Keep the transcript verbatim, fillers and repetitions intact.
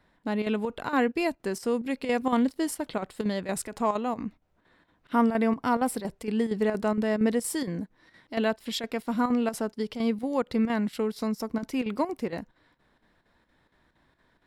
När det gäller vårt arbete så brukar jag vanligtvis ha klart för mig vad jag ska tala om. Handlar det om allas rätt till livräddande medicin eller att försöka förhandla så att vi kan ge vård till människor som saknar tillgång till det?